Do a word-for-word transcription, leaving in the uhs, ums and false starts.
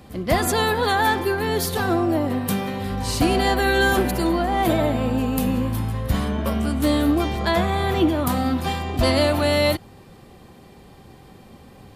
And as her love grew stronger, she never looked away. Both of them were planning on their way.